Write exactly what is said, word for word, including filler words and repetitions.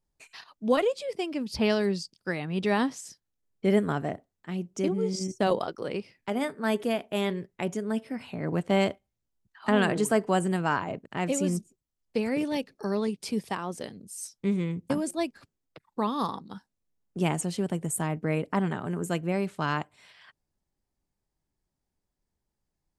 What did you think of Taylor's Grammy dress? Didn't love it. I didn't. It was so ugly. I didn't like it, and I didn't like her hair with it. No. I don't know. It just like wasn't a vibe. I've it seen was very like early two thousands. Mm-hmm. It was like prom. Yeah, especially with like the side braid. I don't know. And it was like very flat.